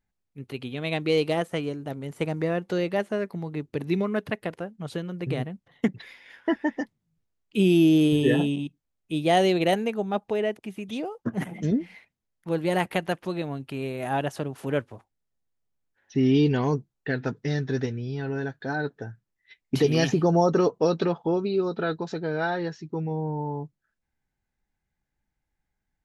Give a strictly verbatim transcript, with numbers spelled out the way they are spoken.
Entre que yo me cambié de casa y él también se cambiaba harto de casa, como que perdimos nuestras cartas, no sé en dónde quedaron. ¿Ya? Y, y ya de grande, con más poder adquisitivo, ¿Mm? volví a las cartas Pokémon, que ahora son un furor, po. Sí, no, carta, es entretenido lo de las cartas. Y tenía Sí. así como otro, otro hobby, otra cosa que hagáis, así como,